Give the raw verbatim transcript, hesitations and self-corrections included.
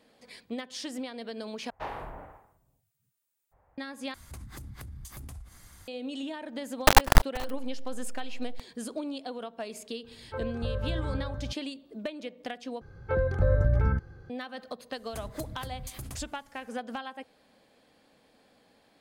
Na trzy zmiany będą musiały gimnazja. Miliardy złotych, które również pozyskaliśmy z Unii Europejskiej. Wielu nauczycieli będzie traciło nawet od tego roku, ale w przypadkach za dwa lata